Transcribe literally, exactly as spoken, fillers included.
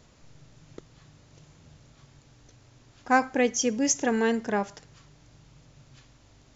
как пройти быстро майнкрафт